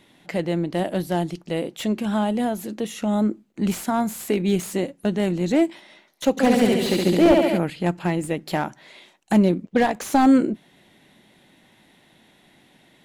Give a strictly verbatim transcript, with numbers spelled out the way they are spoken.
Akademide özellikle. Çünkü hali hazırda şu an lisans seviyesi ödevleri çok kaliteli bir şekilde yapıyor yapay zeka. Hani bıraksan